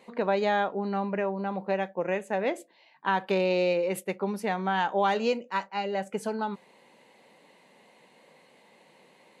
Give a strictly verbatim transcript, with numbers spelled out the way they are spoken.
que vaya un hombre o una mujer a correr, ¿sabes? A que, este, ¿cómo se llama? O alguien, a, a las que son mamás.